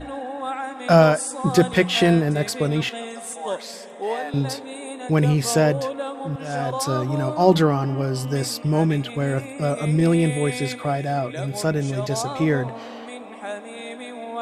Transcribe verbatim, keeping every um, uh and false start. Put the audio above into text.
uh, depiction and explanation of the Force. And when he said that, uh, you know, Alderaan was this moment where a, a million voices cried out and suddenly disappeared,